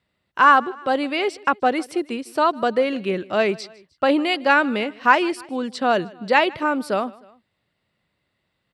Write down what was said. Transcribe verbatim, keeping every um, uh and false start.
आब परिवेश आ परिस्थिति सब बदलि गेल अछि, पहिने गाममे हाइ इस्कूल छल जाहिठामसँ